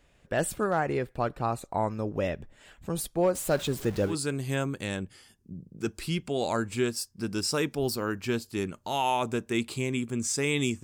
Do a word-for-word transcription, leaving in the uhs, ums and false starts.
best variety of podcasts on the web, from sports such as the W. in him, and the people are just, the disciples are just in awe that they can't even say anything.